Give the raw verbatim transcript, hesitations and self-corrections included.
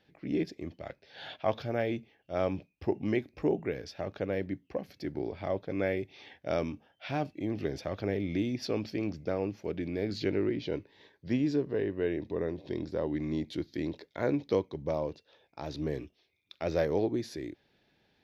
create impact? How can I um, pro- make progress? How can I be profitable? How can I um, have influence? How can I lay some things down for the next generation? These are very, very important things that we need to think and talk about as men. As I always say,